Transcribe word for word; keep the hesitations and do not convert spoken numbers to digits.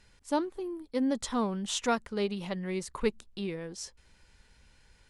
Something in the tone struck Lady Henry's quick ears.